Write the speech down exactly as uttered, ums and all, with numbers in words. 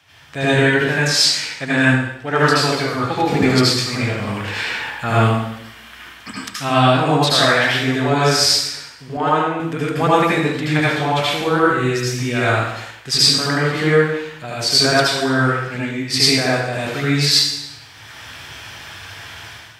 that air defense, and then whatever's left over hopefully goes to cleanup mode. Um, uh, oh, sorry, actually, there was one, the one thing that you do have to watch for is the, uh, the system burnout here. Uh, so that's where, you know, you see that, that freeze.